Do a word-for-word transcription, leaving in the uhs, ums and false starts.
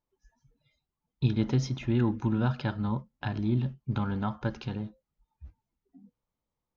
Il était situé au boulevard Carnot, à Lille, dans le Nord-Pas-de-Calais.